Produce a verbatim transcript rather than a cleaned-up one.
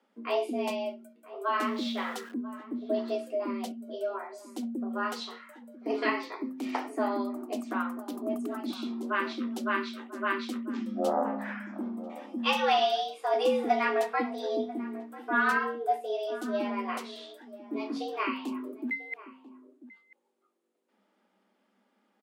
I said Vasha, which is like yours. Vasha. Vasha. So it's wrong. It's Vasha. Vasha. Vasha. Vasha. Anyway, so this is the number fourteen from the series Sierra Lush. Начинаем.